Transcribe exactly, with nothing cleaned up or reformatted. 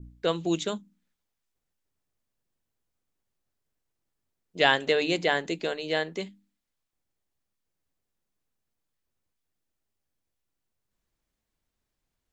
तुम पूछो। जानते भैया जानते, क्यों नहीं जानते।